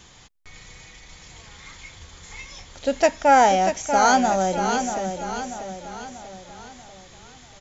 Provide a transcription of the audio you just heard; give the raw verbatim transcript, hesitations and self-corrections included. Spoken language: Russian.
кто такая оксана лариса